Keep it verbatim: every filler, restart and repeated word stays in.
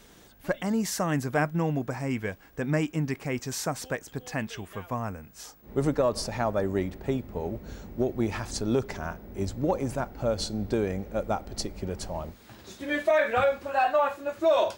for any signs of abnormal behaviour that may indicate a suspect's potential for violence. With regards to how they read people, what we have to look at is what is that person doing at that particular time. Just do me a favour, don't put that knife on the floor.